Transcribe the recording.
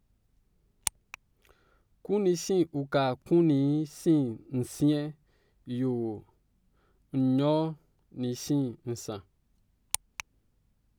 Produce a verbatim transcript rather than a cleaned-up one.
Kuni si uka kuni si nsien yu nnyo ni si nsan.